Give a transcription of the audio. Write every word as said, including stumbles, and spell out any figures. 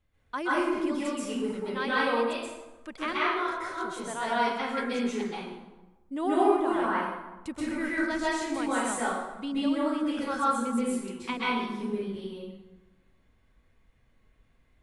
I have been guilty with women, I own it, but am not conscious that I have ever injured any. Nor would I, to procure pleasure to myself, be knowingly the cause of misery to any human being.